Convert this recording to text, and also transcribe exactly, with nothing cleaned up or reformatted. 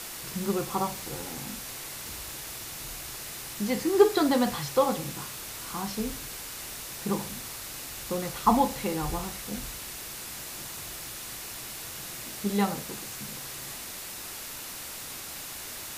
등급을 받았어요. 이제 승급전 되면 다시 떨어집니다. 다시 들어갑니다. 너네 다 못해 라고 하시고 딜량을 보겠습니다.